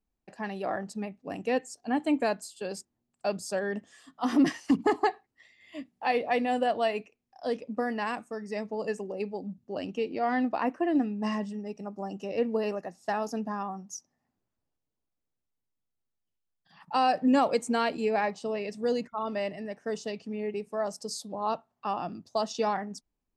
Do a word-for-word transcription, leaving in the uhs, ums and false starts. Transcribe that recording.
kind of yarn to make blankets, and I think that's just absurd. Um, I I know that like like Bernat, for example, is labeled blanket yarn, but I couldn't imagine making a blanket. It'd weigh like a thousand pounds. Uh, no, it's not you actually. It's really common in the crochet community for us to swap um plush yarns.